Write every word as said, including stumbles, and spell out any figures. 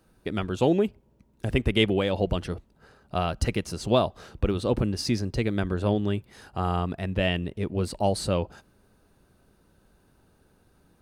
Get members only. I think they gave away a whole bunch of uh, tickets as well, but it was open to season ticket members only. Um, and then it was also